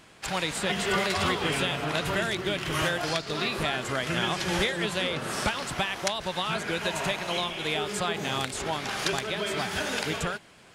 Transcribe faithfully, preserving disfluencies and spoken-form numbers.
twenty-six, twenty-three percent. That's very good compared to what the league has right now. Here is a bounce back off of Osgood that's taken along to the outside now and swung by Getzlaf. Return.